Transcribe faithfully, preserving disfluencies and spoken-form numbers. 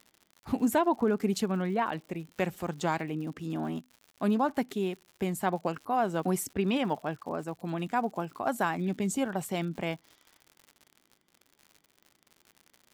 Usavo quello che dicevano gli altri per forgiare le mie opinioni. Ogni volta che pensavo qualcosa o esprimevo qualcosa o comunicavo qualcosa, il mio pensiero era sempre: